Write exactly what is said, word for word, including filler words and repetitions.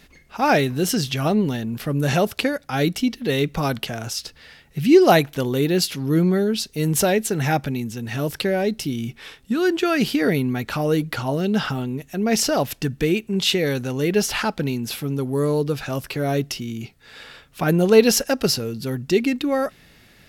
Hi, this is John Lynn from the Healthcare I T Today podcast. If you like the latest rumors, insights, and happenings in healthcare I T, you'll enjoy hearing my colleague Colin Hung and myself debate and share the latest happenings from the world of healthcare I T. Find the latest episodes or dig into our